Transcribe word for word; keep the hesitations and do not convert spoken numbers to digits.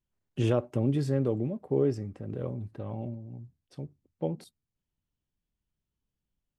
já estão dizendo alguma coisa, entendeu? Então, são pontos.